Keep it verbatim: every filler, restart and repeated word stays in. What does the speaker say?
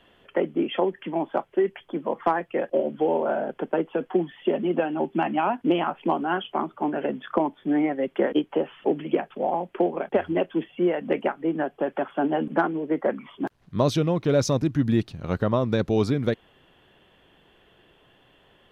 peut-être des choses qui vont sortir puis qui vont faire qu'on va euh, peut-être se positionner d'une autre manière. Mais en ce moment, je pense qu'on aurait dû continuer avec euh, les tests obligatoires pour euh, permettre aussi euh, de garder notre personnel dans nos établissements. Mentionnons que la santé publique recommande d'imposer une vaccination